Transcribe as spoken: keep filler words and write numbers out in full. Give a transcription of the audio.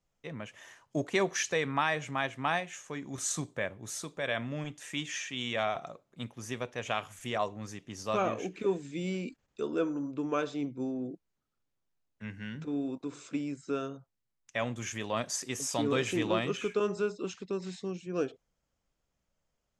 É, mas o que eu gostei mais, mais, mais foi o Super. O Super é muito fixe e ah, inclusive até já revi alguns Pá, episódios. o que eu vi, eu lembro-me do Majin Buu, Uhum. do, do Freeza. É um dos vilões. Esses são Aquilo, dois assim, os, os que eu vilões. estou a dizer, os que eu estou a dizer são os vilões.